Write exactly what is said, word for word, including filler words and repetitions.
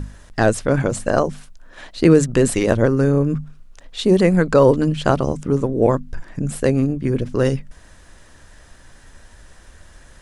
As for herself, she was busy at her loom, shooting her golden shuttle through the warp and singing beautifully.